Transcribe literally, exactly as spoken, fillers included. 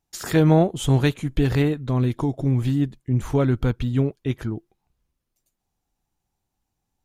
Les excréments sont récupérés dans les cocons vides une fois le papillon éclos.